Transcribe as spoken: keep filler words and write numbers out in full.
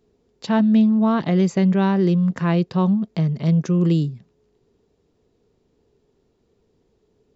Chan Meng Wah Alexander, Lim Kay Tong and Andrew Lee.